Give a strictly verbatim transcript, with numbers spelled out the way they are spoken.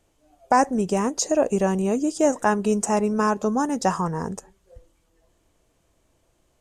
بعد میگن چرا ایرانی‌ها یکی از غمگین‌ترین مردمان جهانند؟